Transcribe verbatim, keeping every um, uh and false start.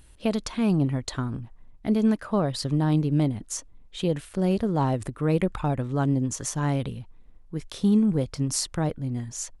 He had a tang in her tongue, and in the course of ninety minutes she had flayed alive the greater part of London society with keen wit and sprightliness.